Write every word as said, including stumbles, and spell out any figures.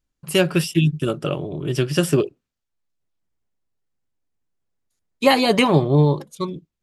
活躍してるってなったらもうめちゃくちゃすごい。いやいや、でももう、そん